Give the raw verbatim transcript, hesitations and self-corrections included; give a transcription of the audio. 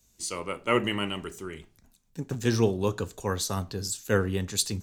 So that that would be my number three. I think the visual look of Coruscant is very interesting.